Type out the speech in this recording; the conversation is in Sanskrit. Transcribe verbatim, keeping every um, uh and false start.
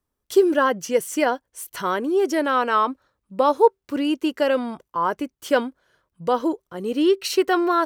किं राज्यस्य स्थानीयजनानां बहुप्रीतिकरम् आतिथ्यं बहु अनिरीक्षितम् आसीत्।